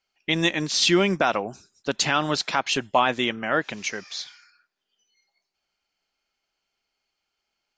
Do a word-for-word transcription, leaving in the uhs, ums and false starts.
In the ensuing battle, the town was captured by the American troops.